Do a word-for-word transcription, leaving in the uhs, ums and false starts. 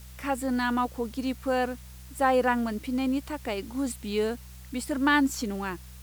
खाजोना मावख'गिरिफोर, जाय रां मोनफिन्नायनि थाखाय घुस बियो, बिसोर मानसि नङा।